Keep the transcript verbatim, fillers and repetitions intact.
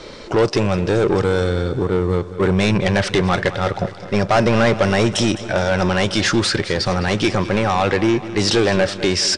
Clothing வந்து ஒரு ஒரு ஒரு மெயின் என்எஃப்டி மார்க்கெட்டாக இருக்கும். நீங்கள் பார்த்தீங்கன்னா இப்போ நைக்கி நம்ம நைக்கி ஷூஸ் இருக்கு. ஸோ அந்த Nike company already digital NFTs